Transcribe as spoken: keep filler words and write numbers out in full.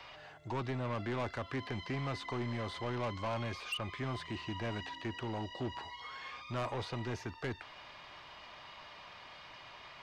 Godinama bila kapiten tima s kojim je osvojila dvanaest šampionskih i devet titula u kupu. Na osamdeset pet